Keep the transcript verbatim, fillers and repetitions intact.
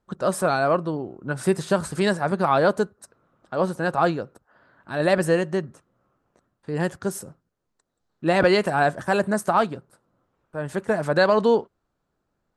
كنت اثر على برضو نفسيه الشخص. في ناس على فكره عيطت، وصلت ان هي تعيط على لعبه زي ريد ديد في نهايه القصه. اللعبه ديت على- خلت ناس تعيط. فاهم الفكره؟ فده برضو